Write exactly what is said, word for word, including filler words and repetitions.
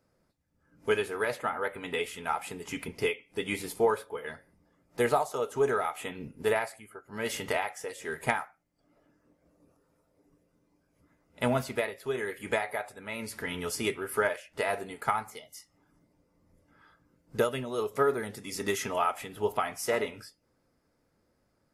where there's a restaurant recommendation option that you can tick that uses Foursquare. There's also a Twitter option that asks you for permission to access your account. And once you've added Twitter, if you back out to the main screen, you'll see it refresh to add the new content. Delving a little further into these additional options, we'll find Settings,